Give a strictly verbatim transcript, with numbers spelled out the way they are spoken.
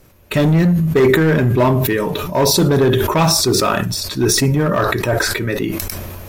Kenyon, Baker and Blomfield all submitted cross designs to the Senior Architects Committee.